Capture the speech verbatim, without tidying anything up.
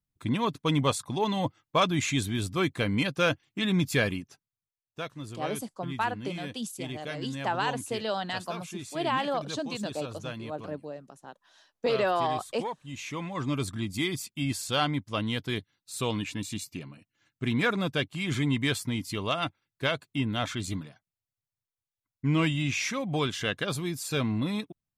Кнет по небосклону падающей звездой комета или метеорит. Que a veces comparte noticias de revista Barcelona como si fuera algo. Yo entiendo que hay cosas que igual re pueden pasar, pero в телескоп es... еще можно разглядеть и сами планеты Солнечной системы, примерно такие же небесные тела, как и наша Земля. Но еще больше, оказывается, мы